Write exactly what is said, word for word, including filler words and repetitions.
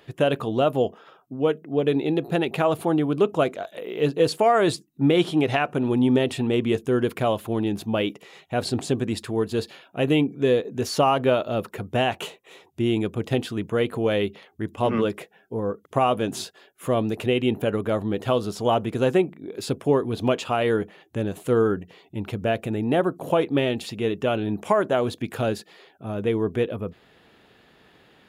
hypothetical level what what an independent California would look like. As, as far as making it happen, when you mentioned maybe a third of Californians might have some sympathies towards this, I think the the saga of Quebec being a potentially breakaway republic mm-hmm. or province from the Canadian federal government tells us a lot, because I think support was much higher than a third in Quebec, and they never quite managed to get it done. And in part, that was because uh, they were a bit of a